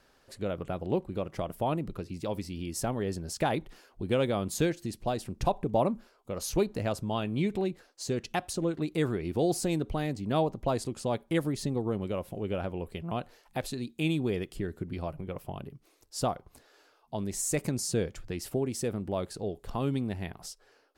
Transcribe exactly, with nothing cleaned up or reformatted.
We've got to have a look. We've got to try to find him because he's obviously here somewhere. He hasn't escaped. We've got to go and search this place from top to bottom. We've got to sweep the house minutely, search absolutely everywhere. You've all seen the plans. You know what the place looks like. Every single room we've got to, we've got to have a look in, right? Absolutely anywhere that Kira could be hiding, we've got to find him. So on this second search with these forty-seven blokes all combing the house,